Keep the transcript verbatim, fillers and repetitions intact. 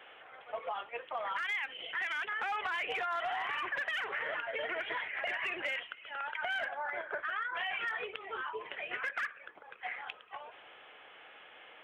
Anna, come on. Oh my god! It's zoomed in.